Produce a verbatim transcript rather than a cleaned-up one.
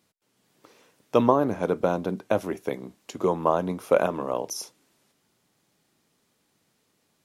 The miner had abandoned everything to go mining for emeralds.